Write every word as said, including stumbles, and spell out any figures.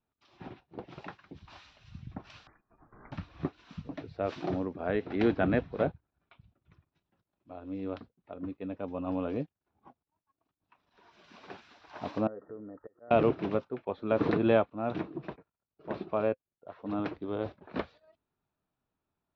চাওক মোৰ ভাই সিও জানে পুৰা ভাৰ্মি ভাৰ্মি কেনেকৈ বনাব লাগে। আপোনাৰ এইটো মেটেকা আৰু কিবাটো পচলা খুজিলে আপোনাৰ ফচফাৰেট আপোনাৰ কিবা